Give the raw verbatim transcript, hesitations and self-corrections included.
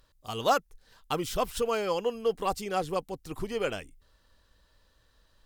আলবাৎ! আমি সবসময় অনন্য প্রাচীন আসবাবপত্র খুঁজে বেড়াই।